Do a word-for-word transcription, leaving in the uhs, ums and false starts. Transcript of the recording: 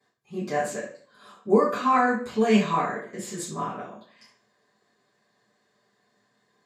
he does it. Work hard, play hard is his motto.